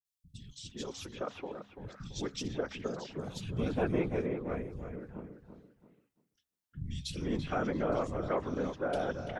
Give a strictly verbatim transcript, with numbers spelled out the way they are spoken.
feel successful with these external threats. What does that mean anyway? It means having a, a government that